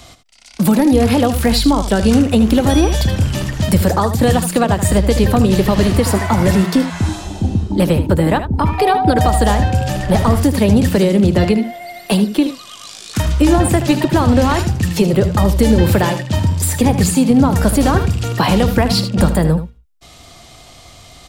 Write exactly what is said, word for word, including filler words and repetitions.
Hvordan gjør Hello Fresh matlagingen enkel og variert? Du får alt fra raske hverdagsretter til familiefavoritter som alle liker. Levert på døra akkurat når det passer deg, med alt du trenger for å gjøre middagen enkel. Uansett hvilke planer du har, finner du alltid noe for deg. Skreddersy din matkasse i dag på hello fresh punktum no.